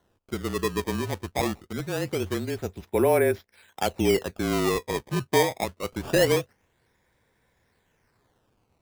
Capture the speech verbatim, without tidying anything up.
te defendes a tu país. En ese momento defendes a tus colores, a tu, a tu equipo, a, a tu sede.